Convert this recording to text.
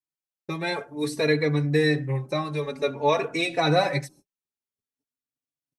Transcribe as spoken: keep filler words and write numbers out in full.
तो मैं उस तरह के बंदे ढूंढता हूँ जो मतलब, और एक आधा